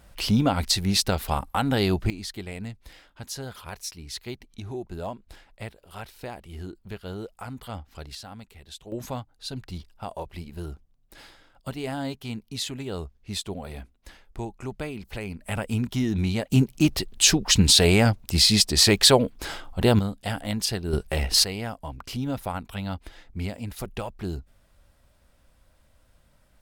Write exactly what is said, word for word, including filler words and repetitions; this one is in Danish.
Klimaaktivister fra andre europæiske lande har taget retslige skridt i håbet om, at retfærdighed vil redde andre fra de samme katastrofer, som de har oplevet. Og det er ikke en isoleret historie. På global plan er der indgivet mere end tusind sager de sidste seks år, og dermed er antallet af sager om klimaforandringer mere end fordoblet.